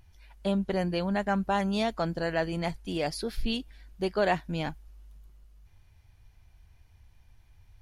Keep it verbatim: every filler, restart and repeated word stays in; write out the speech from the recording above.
emprende una campaña contra la dinastía sufí de Corasmia.